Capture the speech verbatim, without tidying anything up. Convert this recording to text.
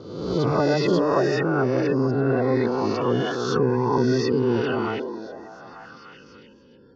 Para ello hablaremos de un área de control sobre el comercio de ultramar.